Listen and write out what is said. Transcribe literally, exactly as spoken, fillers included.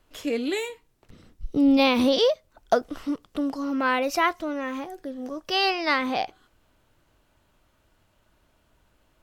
खेलने? नहीं, तुमको हमारे साथ होना है, तुमको खेलना है।